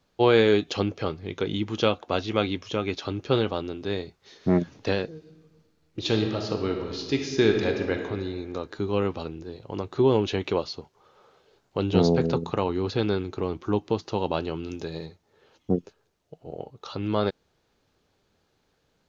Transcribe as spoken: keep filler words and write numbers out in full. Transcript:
그거의 전편, 그러니까 이 부작, 마지막 이 부작의 전편을 봤는데, 음, 데, 미션 임파서블 뭐 식스 데드 레커닝인가 그거를 봤는데, 어, 난 그거 너무 재밌게 봤어. 완전 어, 스펙터클하고 요새는 그런 블록버스터가 많이 없는데, 음, 어, 간만에